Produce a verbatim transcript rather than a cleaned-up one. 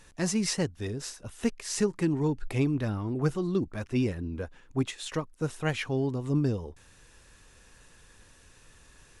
As he said this, a thick silken rope came down with a loop at the end, which struck the threshold of the mill.